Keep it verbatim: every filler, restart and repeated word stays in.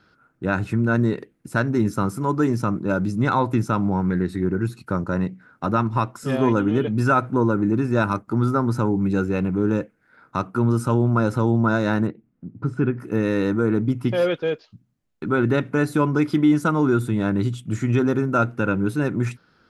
Ya şimdi hani sen de insansın, o da insan. Ya biz niye alt insan muamelesi görüyoruz ki kanka? Hani adam haksız da Ya aynen öyle. olabilir, biz haklı olabiliriz. Yani hakkımızı da mı savunmayacağız? Yani böyle hakkımızı savunmaya savunmaya yani pısırık, e, böyle bitik, Evet, evet. böyle depresyondaki bir insan oluyorsun yani. Hiç düşüncelerini de aktaramıyorsun. Hep müşteri.